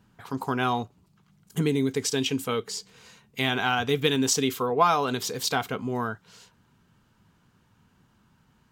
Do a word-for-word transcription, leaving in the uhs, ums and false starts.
from Cornell and meeting with extension folks. And uh, they've been in the city for a while and have, have staffed up more.